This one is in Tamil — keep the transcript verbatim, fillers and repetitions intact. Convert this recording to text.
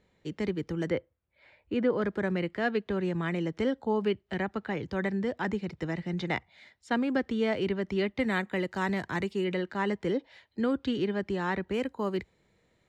தெரிவித்துள்ளது. இது ஒருபுறம் இருக்க, விக்டோரியா மாநிலத்தில் கோவிட் இறப்புகள் தொடர்ந்து அதிகரித்து வருகின்றன. சமீபத்திய இருபத்தி எட்டு நாட்களுக்கான அறிக்கையிடல் காலத்தில் நூற்றி இருபத்தி ஆறு பேர் கோவிட்